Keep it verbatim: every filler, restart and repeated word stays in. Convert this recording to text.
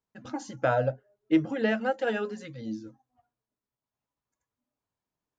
principales et brûlèrent l'intérieur des églises.